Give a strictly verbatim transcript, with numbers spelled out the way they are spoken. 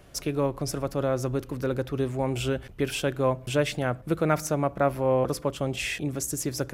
Polskiego Konserwatora Zabytków Delegatury w Łomży pierwszego września wykonawca ma prawo rozpocząć inwestycje w zakresie